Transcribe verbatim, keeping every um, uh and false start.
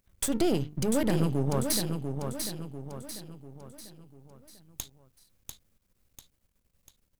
Today, the weather no go hot. The weather no go hot.